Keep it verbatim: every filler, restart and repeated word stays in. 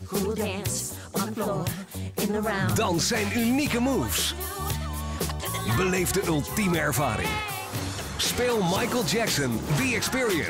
Dans zijn unieke moves. Beleef de ultieme ervaring. Speel Michael Jackson The Experience.